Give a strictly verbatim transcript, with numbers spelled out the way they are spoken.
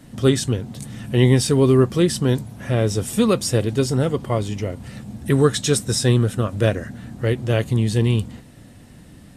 replacement. And you're going to say, well, the replacement has a Phillips head. It doesn't have a positive drive. It works just the same, if not better, right? That I can use any